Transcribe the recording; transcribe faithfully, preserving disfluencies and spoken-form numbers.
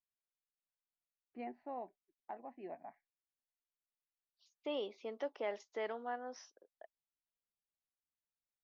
Pienso algo así, ¿verdad? Sí, siento que al ser humanos